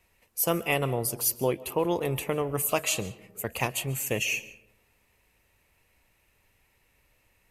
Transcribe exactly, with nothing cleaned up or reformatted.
Some animals exploit total internal reflection for catching fish.